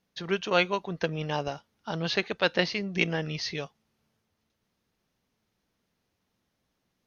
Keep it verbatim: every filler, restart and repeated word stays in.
Els bruts o aigua contaminada, a no ser que pateixin d'inanició.